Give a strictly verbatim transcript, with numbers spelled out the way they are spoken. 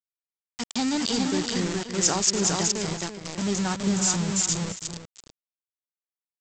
A Kenyan aid worker was also abducted and is not been seen.